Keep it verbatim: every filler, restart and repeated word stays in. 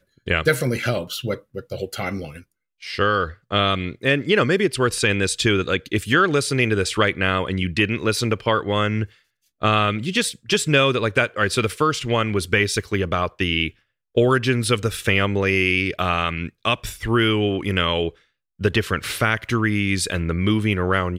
yeah, definitely helps with, with the whole timeline. Sure. Um, and, you know, maybe it's worth saying this, too, that like if you're listening to this right now and you didn't listen to part one, um, you just just know that like that. All right. So the first one was basically about the origins of the family um, up through, you know, the different factories and the moving around